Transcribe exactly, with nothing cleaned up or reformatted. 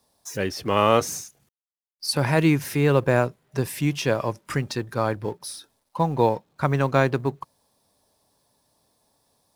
お願いします。So how do you feel about the future of printed guidebooks? 今後、紙のガイドブック